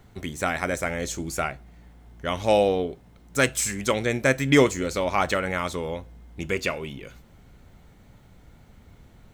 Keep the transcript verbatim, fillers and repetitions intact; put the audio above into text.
比赛他在三 A 初赛，然后在局中间，在第六局的时候，他的教练跟他说：“你被交易了。”